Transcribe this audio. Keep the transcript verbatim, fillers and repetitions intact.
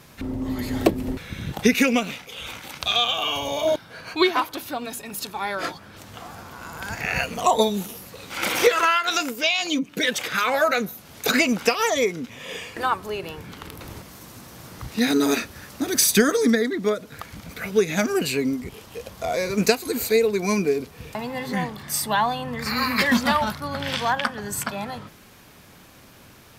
Oh my God. He killed my leg. Oh. We have to film this Insta-viral. Oh. Get out of the van, you bitch coward. I'm fucking dying. You're not bleeding. Yeah, not, not externally maybe, but I'm probably hemorrhaging. I'm definitely fatally wounded. I mean, there's no swelling, there's, there's no pooling of blood under the skin.